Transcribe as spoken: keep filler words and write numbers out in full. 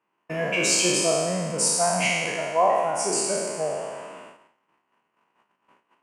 This is, I mean, the Spanish American War, Francis Fifth War.